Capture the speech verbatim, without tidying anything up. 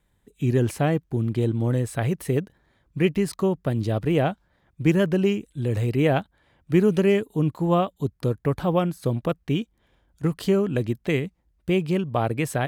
ᱤᱨᱟᱹᱞᱥᱟᱭ ᱯᱩᱱᱜᱮᱞ ᱢᱚᱲᱮ ᱥᱟᱹᱦᱤᱛ ᱥᱮᱫ ᱵᱨᱤᱴᱤᱥ ᱠᱚ ᱯᱟᱧᱡᱟᱵᱽ ᱨᱮᱭᱟᱜ ᱵᱤᱨᱟᱹᱫᱟᱹᱞᱤ ᱞᱟᱹᱲᱦᱟᱹᱭ ᱨᱮᱭᱟᱜ ᱵᱤᱨᱩᱫᱽᱨᱮ ᱩᱱᱠᱩᱣᱟᱜ ᱩᱛᱛᱚᱨ ᱴᱚᱴᱷᱟᱣᱟᱱ ᱥᱚᱢᱯᱚᱛᱛᱤ ᱨᱩᱠᱷᱤᱭᱟᱹᱣ ᱞᱟᱹᱜᱤᱫᱛᱮ ᱯᱮᱜᱮᱞ ᱵᱟᱨ ᱜᱮᱥᱟᱭ